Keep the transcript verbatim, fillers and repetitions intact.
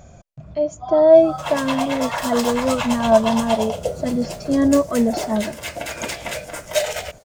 Está dedicado al alcalde y gobernador de Madrid, Salustiano Olózaga.